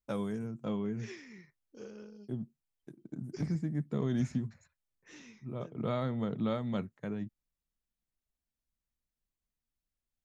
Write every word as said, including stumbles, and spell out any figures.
Está bueno, está bueno. Em, Ese sí que está buenísimo. Lo, lo voy a, enmar- lo voy a enmarcar ahí.